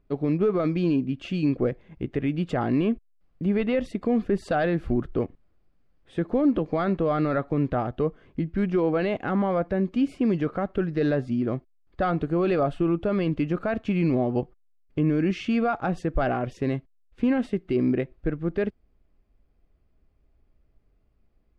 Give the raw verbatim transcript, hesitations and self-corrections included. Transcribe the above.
con due bambini di cinque e tredici anni, di vedersi confessare il furto. Secondo quanto hanno raccontato, il più giovane amava tantissimo i giocattoli dell'asilo, tanto che voleva assolutamente giocarci di nuovo, e non riusciva a separarsene, fino a settembre, per poter